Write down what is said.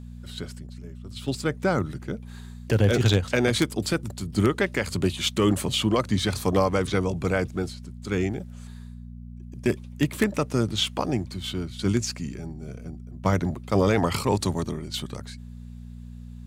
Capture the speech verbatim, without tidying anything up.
F zestien te leveren. Dat is volstrekt duidelijk, hè? Dat heeft en, hij gezegd. En hij zit ontzettend te druk. Hij krijgt een beetje steun van Sunak. Die zegt van, nou, wij zijn wel bereid mensen te trainen. De, ik vind dat de, de spanning tussen Zelensky en, en Biden kan alleen maar groter worden door dit soort acties.